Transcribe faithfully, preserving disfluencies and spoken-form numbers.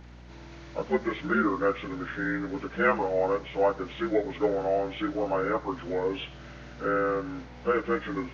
I put this meter next to the machine with the camera on it so I could see what was going on, see where my amperage was, and pay attention to